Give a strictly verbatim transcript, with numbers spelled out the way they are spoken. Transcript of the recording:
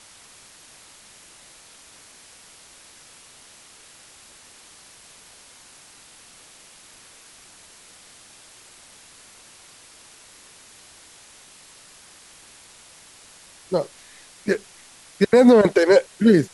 No, ti- tienes noventa y nueve, Luis,